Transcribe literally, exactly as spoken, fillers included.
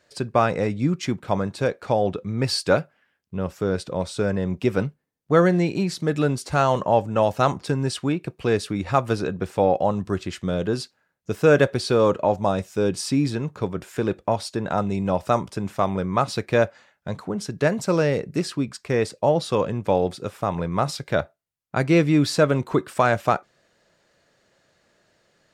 by a YouTube commenter called Mister, no first or surname given. We're in the East Midlands town of Northampton this week, a place we have visited before on British Murders. The third episode of my third season covered Philip Austin and the Northampton family massacre, and coincidentally, this week's case also involves a family massacre. I gave you seven quick fire facts.